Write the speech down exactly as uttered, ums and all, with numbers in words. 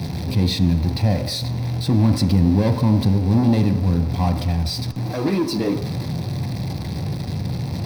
of the text. So once again, welcome to the Illuminated Word Podcast. Our reading today